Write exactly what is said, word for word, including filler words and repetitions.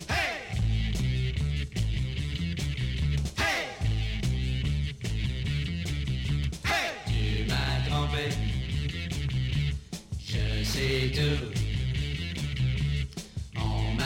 Je sais tout.